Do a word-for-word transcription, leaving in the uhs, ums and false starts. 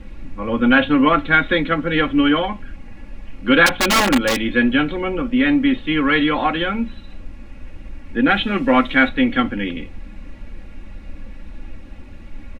Hello, the National Broadcasting Company of New York. Good afternoon, ladies and gentlemen of the N B C radio audience. The National Broadcasting Company